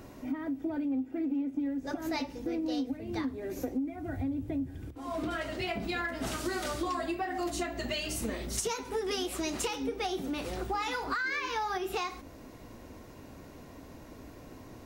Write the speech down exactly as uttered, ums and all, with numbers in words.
Had flooding in previous years. Looks like a good day for ducks. Years, but never anything. Oh my, the backyard is a river. Laura, you better go check the basement. Check the basement, check the basement. Why don't I always have